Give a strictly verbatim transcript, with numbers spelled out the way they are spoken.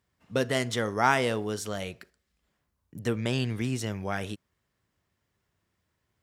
But then Jiraiya was like the main reason why he